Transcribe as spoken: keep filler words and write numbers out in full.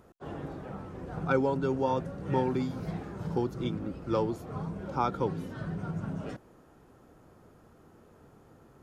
I wonder what Molly put in those tacos.